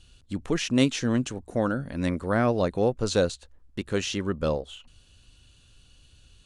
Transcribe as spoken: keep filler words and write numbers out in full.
You push nature into a corner and then growl like all possessed because she rebels.